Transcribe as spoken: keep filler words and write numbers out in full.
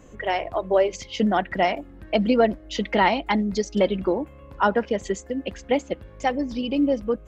cry, or boys should not cry. Everyone should cry and just let it go out of your system, express it. So I was reading this book